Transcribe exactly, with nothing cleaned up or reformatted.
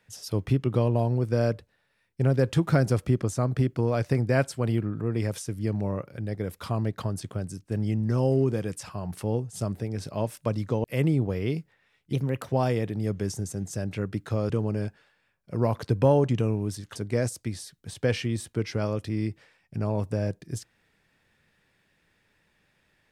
So people go along with that. You know, there are two kinds of people. Some people, I think that's when you really have severe, more negative karmic consequences. Then you know that it's harmful, something is off, but you go anyway, even required in your business and center, because you don't want to rock the boat. You don't lose a guest, especially spirituality and all of that is